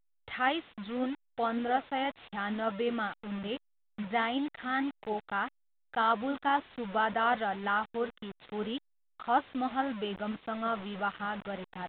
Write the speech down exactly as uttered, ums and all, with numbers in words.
अट्ठाइस जुन पन्ध्र सय छयानब्बेमा उनले जाइन खान कोका, काबुलका सुब्बादार र लाहोरकी छोरी खसमहल बेगमसँग विवाह गरेका